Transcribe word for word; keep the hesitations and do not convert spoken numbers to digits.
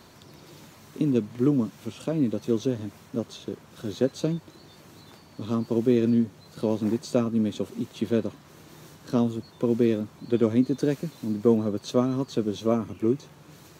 in de bloemen verschijnen. Dat wil zeggen dat ze gezet zijn. We gaan proberen nu het gewas in dit stadium is of ietsje verder. Gaan we ze proberen er doorheen te trekken. Want die bomen hebben het zwaar gehad, ze hebben zwaar gebloeid.